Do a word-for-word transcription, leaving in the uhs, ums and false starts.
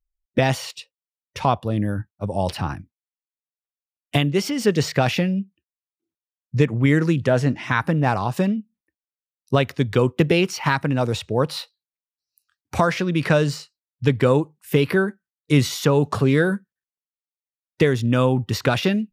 best top laner of all time. And this is a discussion that weirdly doesn't happen that often. Like the GOAT debates happen in other sports, partially because the GOAT faker is so clear, there's no discussion.